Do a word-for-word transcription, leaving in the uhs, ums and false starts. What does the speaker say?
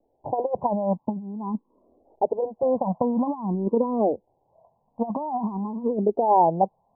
เขาเรียกภายในปีนี้นะอาจจะเป็นปีสองปีระหว่างนี้ก็ได้แล้วก็หางานอื่นไปก่อนแล้ว